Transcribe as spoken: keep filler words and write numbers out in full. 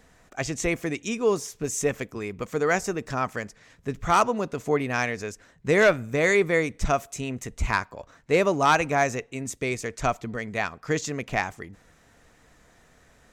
I should say for the Eagles specifically, but for the rest of the conference, the problem with the 49ers is they're a very, very tough team to tackle. They have a lot of guys that in space are tough to bring down. Christian McCaffrey,